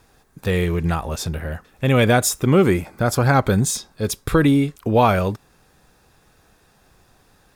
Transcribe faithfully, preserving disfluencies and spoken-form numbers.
they would not listen to her. Anyway, that's the movie. That's what happens. It's pretty wild.